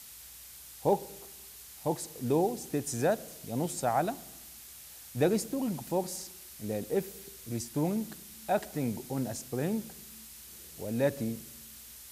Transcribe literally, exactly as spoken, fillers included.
هوك هوكس لو ستيتس ذات ينص على the restoring force اللي هي الاف restoring acting on a spring والتي